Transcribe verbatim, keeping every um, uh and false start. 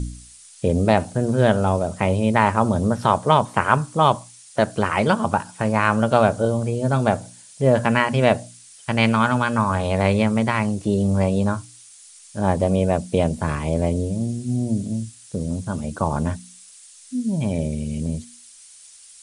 เห็นแบบเพื่อนๆเราแบบใครที่ได้เขาเหมือนมาสอบรอบสามรอบแบบหลายรอบอะพยายามแล้วก็แบบเออบางทีก็ต้องแบบเลือกคณะที่แบบคะแนนน้อยลงมาหน่อยอะไรเงี้ยไม่ได้จริงๆอะไรอย่างนี้เนาะอาจจะมีแบบเปลี่ยนสายอะไรอย่างนี้ถึงสมัยก่อนนะนี่